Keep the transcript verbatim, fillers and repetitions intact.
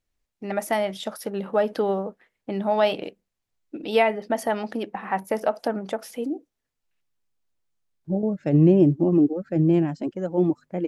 ان مثلا الشخص اللي هوايته ان هو ي- يعزف مثلا ممكن يبقى حساس اكتر من شخص تاني. هو فنان، هو من جواه فنان، عشان كده هو مختلف.